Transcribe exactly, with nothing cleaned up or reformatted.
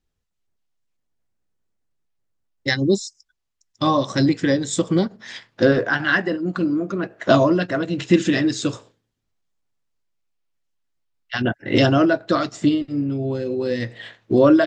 يعني بص، اه خليك في العين السخنه. آه انا عادي، أنا ممكن ممكن أك- اقول لك اماكن كتير في العين السخنه. يعني يعني اقول لك تقعد فين و... و... واقول